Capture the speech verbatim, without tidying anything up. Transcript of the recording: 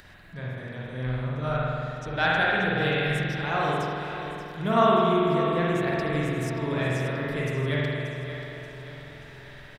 Definitely, definitely. Yeah. Uh, so backtracking a bit, as a child, you know how you, you have these activities in school as younger kids where we have to